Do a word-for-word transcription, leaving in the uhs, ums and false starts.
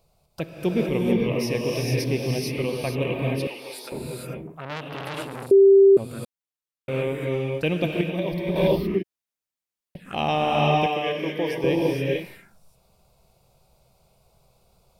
Tak to by pro mě byl asi jako ten hezký konec pro takhle ikonickou postavu. To je jenom takový moje odpůl. A takový jako pozdech.